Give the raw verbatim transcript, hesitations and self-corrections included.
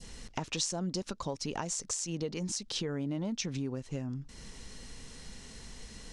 After some difficulty, I succeeded in securing an interview with him.